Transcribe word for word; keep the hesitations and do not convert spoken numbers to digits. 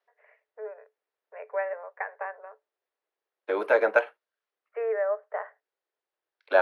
Me cuelgo cantando. ¿Te gusta cantar? Sí, me gusta.